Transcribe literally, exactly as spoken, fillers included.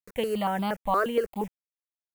எண்ணிக்கையிலான பாலியல்